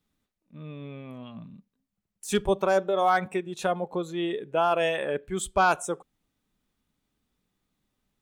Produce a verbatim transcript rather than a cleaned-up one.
mh, si potrebbero anche, diciamo così, dare eh, più spazio